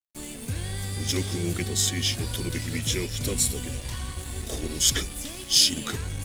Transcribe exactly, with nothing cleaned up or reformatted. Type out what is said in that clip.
侮辱を受けた生死の取るべき道は二つだけだ。殺すか死ぬか。